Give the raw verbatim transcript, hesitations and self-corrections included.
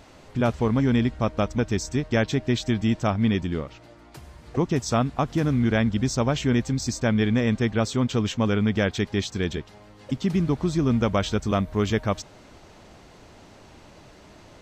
Platforma yönelik patlatma testi gerçekleştirdiği tahmin ediliyor. Roketsan, Akya'nın Müren gibi savaş yönetim sistemlerine entegrasyon çalışmalarını gerçekleştirecek. iki bin dokuz yılında başlatılan proje kapsamında